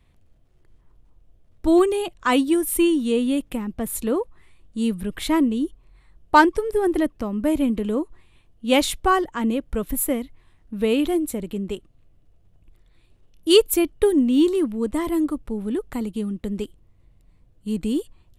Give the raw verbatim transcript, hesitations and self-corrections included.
పూణే ఐయుసిఏఏ క్యాంపస్లో ఈ వృక్షాన్ని పంతొమ్మిది వందల తొంభై రెండులో యశ్పాల్ అనే ప్రొఫెసర్ వేయడం జరిగింది. ఈ చెట్టు నీలి ఊదారంగు పువ్వులు కలిగి ఉంటుంది. ఇది